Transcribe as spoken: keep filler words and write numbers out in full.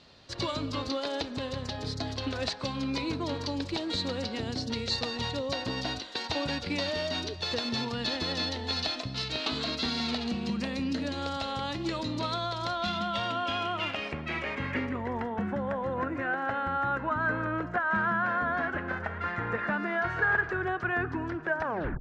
Cuando duermes, no es conmigo con quien sueñas, ni soy yo por quien te mueres. Un engaño más, no voy a aguantar. Déjame hacerte una pregunta.